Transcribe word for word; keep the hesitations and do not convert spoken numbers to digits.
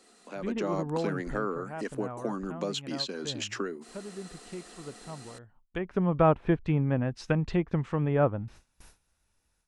will have Knead a job a clearing her if what Coroner Busby says thin. is true. Cut it into cakes with a tumbler. Bake them about fifteen minutes, then take them from the oven.